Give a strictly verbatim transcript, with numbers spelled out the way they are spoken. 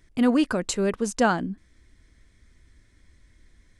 In a week or two it was done.